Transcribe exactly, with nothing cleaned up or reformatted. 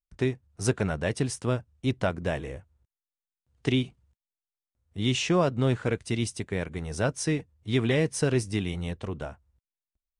законодательство и так далее. три. Еще одной характеристикой организации является разделение труда.